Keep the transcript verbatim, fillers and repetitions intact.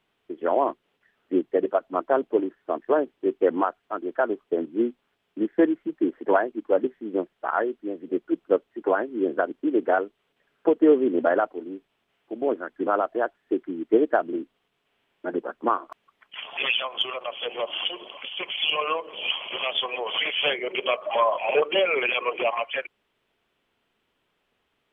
Jean, directeur départemental police centrale, c'était Marc André Calestendji, lui féliciter les citoyens qui prennent décision ça et puis inviter tous les citoyens qui ont des illégales pour te revenir par la police pour bon gens qui dans la paix et sécurité rétablie dans le département. Les gens qui ont fait toute section de la zone, le département modèle, les gens qui ont